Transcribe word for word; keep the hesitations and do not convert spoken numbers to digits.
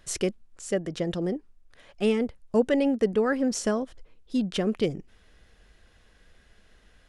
"Skit," said the gentleman, and, opening the door himself, he jumped in.